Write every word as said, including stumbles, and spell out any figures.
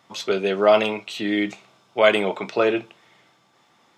whether they're running, queued, waiting or completed.